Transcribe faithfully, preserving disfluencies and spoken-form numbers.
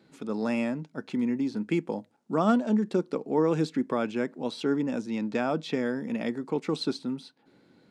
for the land, our communities, and people. Ron undertook the Oral History Project while serving as the endowed chair in agricultural systems